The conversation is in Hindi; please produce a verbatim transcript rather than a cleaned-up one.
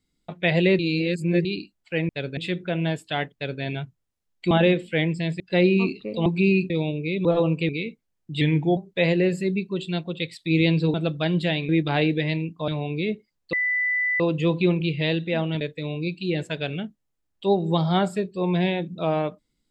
अब पहले ये जिंदगी फ्रेंड कर देना, शिप करना स्टार्ट कर देना। तुम्हारे फ्रेंड्स ऐसे कई ओके। होंगी होंगे वह उनके भी, जिनको पहले से भी कुछ ना कुछ एक्सपीरियंस हो, मतलब बन जाएंगे भी भाई बहन कौन होंगे, तो जो कि उनकी हेल्प या उन्हें रहते होंगे कि ऐसा करना। तो वहां से तुम्हें